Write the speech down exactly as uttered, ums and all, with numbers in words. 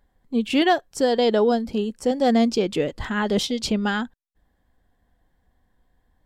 你觉得这类的问题真的能解决他的事情吗？